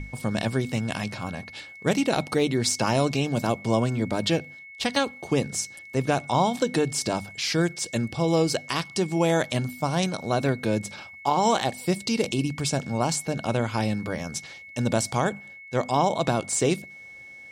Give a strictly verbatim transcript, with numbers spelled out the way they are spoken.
From everything iconic. Ready to upgrade your style game without blowing your budget? Check out Quince. They've got all the good stuff, shirts and polos, activewear and fine leather goods, all at fifty to eighty percent less than other high-end brands. And the best part? They're all about safe,